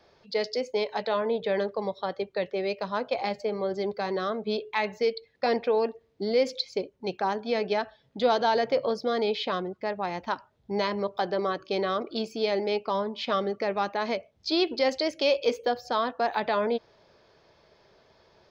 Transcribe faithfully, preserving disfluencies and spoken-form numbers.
Justice ने attorney general को मुखातिब करते हुए कहा कि ऐसे मुल्जिम का नाम भी एग्जिट कंट्रोल लिस्ट से निकाल दिया गया जो अदालत उज़्मा ने शामिल करवाया था। नैब मुकदमात के नाम ई सी एल में कौन शामिल करवाता है? चीफ जस्टिस के इस्तफसार पर अटॉर्नी